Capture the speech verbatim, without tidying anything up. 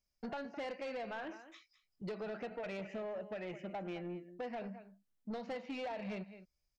tan cerca y demás, yo creo que por eso, por eso también, pues no sé si Argentina